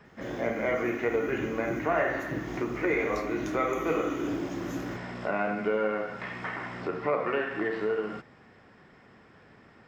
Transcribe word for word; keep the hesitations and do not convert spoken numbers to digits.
And every television man tries to play on this fallibility. And uh, the public is a